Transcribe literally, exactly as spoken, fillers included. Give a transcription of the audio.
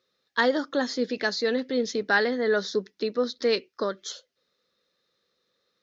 Hay dos clasificaciones principales de los subtipos de Koch.